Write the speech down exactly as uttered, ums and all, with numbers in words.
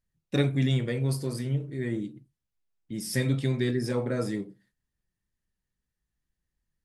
tranquilinho, bem gostosinho, e, e sendo que um deles é o Brasil.